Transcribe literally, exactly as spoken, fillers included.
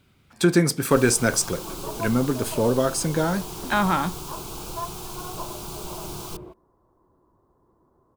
Two things before this next clip. Remember the floor waxing guy? Uh-huh.